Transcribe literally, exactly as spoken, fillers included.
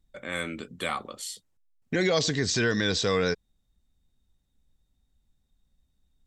and Dallas. You know, you also consider Minnesota